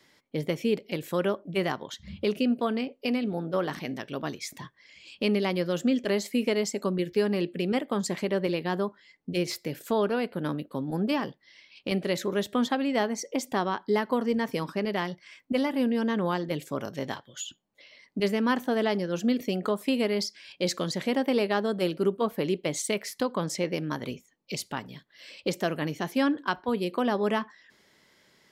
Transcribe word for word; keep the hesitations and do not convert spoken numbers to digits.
es decir, el Foro de Davos, el que impone en el mundo la agenda globalista. En el año dos mil tres, Figueres se convirtió en el primer consejero delegado de este Foro Económico Mundial. Entre sus responsabilidades estaba la coordinación general de la reunión anual del Foro de Davos. Desde marzo del año dos mil cinco, Figueres es consejero delegado del Grupo Felipe sexto con sede en Madrid, España. Esta organización apoya y colabora